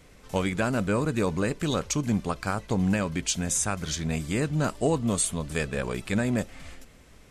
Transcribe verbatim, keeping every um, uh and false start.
Ovih dana Beograd je oblepila čudnim plakatom neobične sadržine jedna, odnosno dve devojke. Naime,